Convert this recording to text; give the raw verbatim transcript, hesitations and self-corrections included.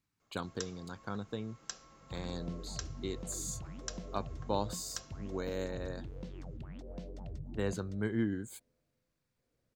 jumping and that kind of thing. And it's a boss where there's a move